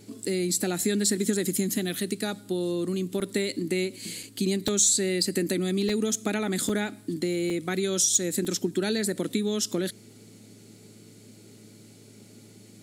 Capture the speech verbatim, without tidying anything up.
eh, instalación de servicios de eficiencia energética por un importe de quinientos setenta y nueve mil euros para la mejora de varios eh, centros culturales, deportivos, colegios.